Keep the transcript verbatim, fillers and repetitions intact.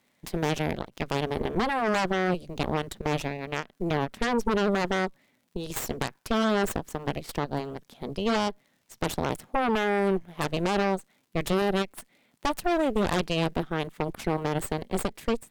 to measure like your vitamin and mineral level. You can get one to measure your neurotransmitter level, yeast and bacteria. So if somebody's struggling with candida, specialized hormone, heavy metals, your genetics, that's really the idea behind functional medicine, is it treats